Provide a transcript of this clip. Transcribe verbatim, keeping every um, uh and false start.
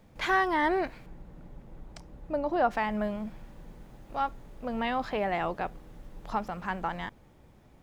ถ้างั้นมึงก็คุยกับแฟนมึงว่ามึงไม่โอเคแล้วกับความสัมพันธ์ตอนเนี้ย